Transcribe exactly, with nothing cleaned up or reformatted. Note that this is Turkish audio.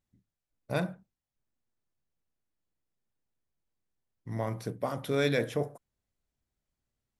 Ha? Mantı. Mantı öyle çok